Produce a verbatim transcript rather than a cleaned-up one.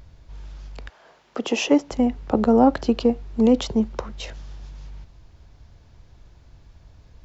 путешествие по галактике млечный путь